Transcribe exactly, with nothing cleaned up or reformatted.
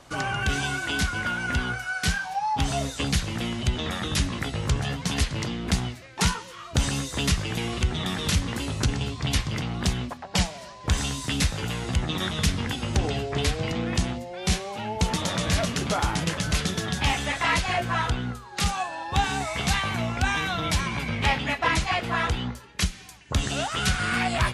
Everybody pump.